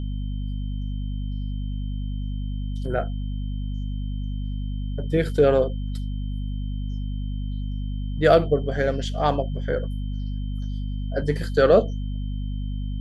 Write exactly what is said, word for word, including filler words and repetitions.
لا. دي اختيارات. دي أكبر بحيرة مش أعمق بحيرة. أديك اختيارات.